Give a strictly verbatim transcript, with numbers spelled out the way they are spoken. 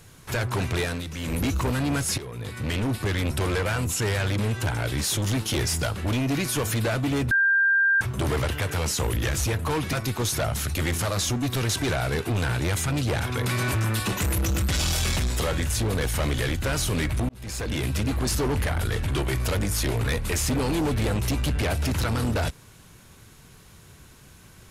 Compleanni bimbi con animazione, menù per intolleranze alimentari su richiesta, un indirizzo affidabile dove varcata la soglia si accolti pratico staff che vi farà subito respirare un'aria familiare. Tradizione e familiarità sono i punti salienti di questo locale, dove tradizione è sinonimo di antichi piatti tramandati.